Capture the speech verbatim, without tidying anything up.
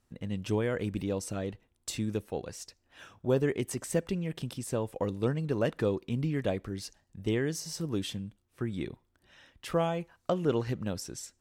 and enjoy our A B D L side to the fullest. Whether it's accepting your kinky self or learning to let go into your diapers, there is a solution for you. Try a little hypnosis.